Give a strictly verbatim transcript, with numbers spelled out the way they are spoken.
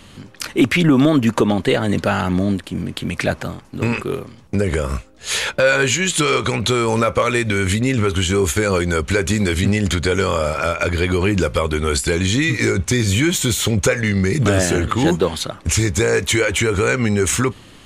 Et puis le monde du commentaire n'est pas un monde qui, qui m'éclate. Hein. Donc, mmh. euh... D'accord. Euh, juste euh, quand euh, on a parlé de vinyle, parce que j'ai offert une platine de vinyle tout à l'heure à, à, à Grégory de la part de Nostalgie, euh, tes yeux se sont allumés d'un ouais, seul coup. J'adore ça. C'était, tu as, tu as quand même une flop.